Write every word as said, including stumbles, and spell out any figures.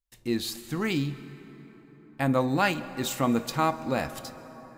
is three, and the light is from the top left.